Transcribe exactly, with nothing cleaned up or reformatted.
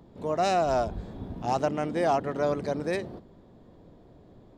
కూడా ఆదరణ అనేది ఆటో డ్రైవర్లకి అనేది